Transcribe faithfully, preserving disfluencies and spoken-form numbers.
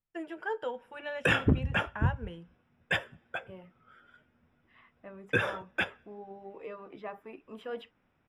de um cantor. Fui na Alexandre Pires, amei. É. É muito bom. O, eu já fui em show de